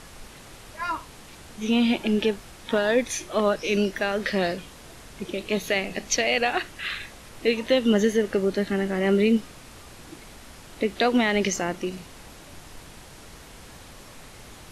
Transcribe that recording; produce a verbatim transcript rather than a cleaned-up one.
ये है इनके बर्ड्स और इनका घर। देखिए कैसा है, अच्छा है ना। कितने मज़े से कबूतर खाना खा रहे हैं। अमरीन टिकटॉक में आने के साथ ही